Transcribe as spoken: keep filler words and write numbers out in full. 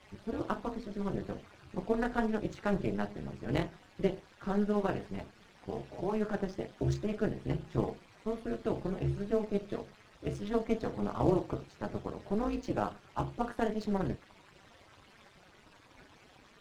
それを圧迫してしまうんですよ。まあ、こんな感じの位置関係になってますよね。で、肝臓がですね、こう、こういう形で押していくんですね、腸。そうすると、この S 状結腸、S 状結腸、この青くしたところ、この位置が圧迫されてしまうんです。